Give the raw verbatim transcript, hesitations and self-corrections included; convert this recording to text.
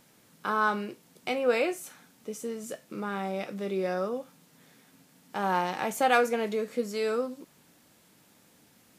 Um, anyways, this is my video. Uh, I said I was going to do a kazoo